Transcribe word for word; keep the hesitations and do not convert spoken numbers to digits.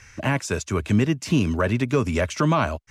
Access to a committed team ready to go the extra mile